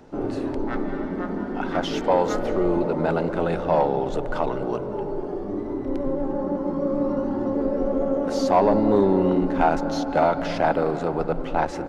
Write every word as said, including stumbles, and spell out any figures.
A hush falls through the melancholy halls of Collinwood. The solemn moon casts dark shadows over the placid